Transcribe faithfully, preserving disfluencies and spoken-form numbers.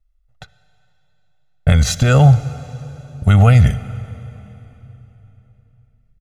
And still, we waited.